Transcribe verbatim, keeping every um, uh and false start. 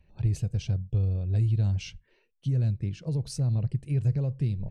A részletesebb leírás, kijelentés azok számára, akit érdekel a téma.